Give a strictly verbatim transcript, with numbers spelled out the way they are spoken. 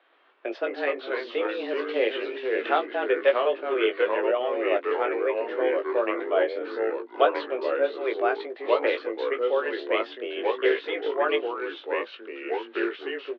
And sometimes with seeming hesitation, the compounded difficult belief that they were only electronically controlled recording devices. Once, when supposedly blasting through space at three-quarters space speed, he received a warning from